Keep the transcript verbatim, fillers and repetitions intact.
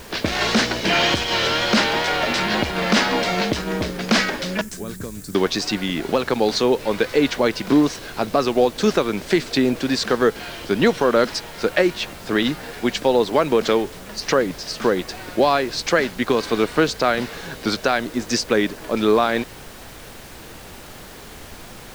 Welcome to the Watches T V. Welcome also on the H Y T booth at Baselworld two thousand fifteen to discover the new product, the H three, which follows one motto: straight, straight. Why straight? Because for the first time, the time is displayed on the line.